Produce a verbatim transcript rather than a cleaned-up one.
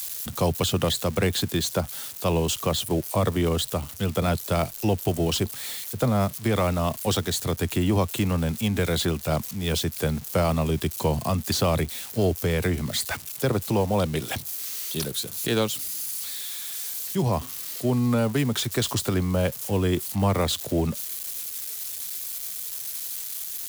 kauppasodasta, Brexitistä, talouskasvuarvioista, miltä näyttää loppuvuosi. Ja tänään vieraina osakestrategi Juha Kinnunen Inderesiltä ja sitten pääanalyytikko Antti Saari O P-ryhmästä. Tervetuloa molemmille. Kiitoksia. Kiitos. Juha, kun viimeksi keskustelimme, oli marraskuun